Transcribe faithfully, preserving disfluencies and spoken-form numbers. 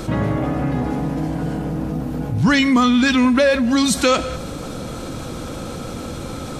Bring my little red rooster